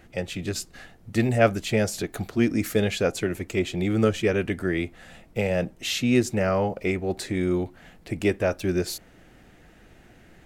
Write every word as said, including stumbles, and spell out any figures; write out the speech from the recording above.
and she just didn't have the chance to completely finish that certification, even though she had a degree. And she is now able to to get that through this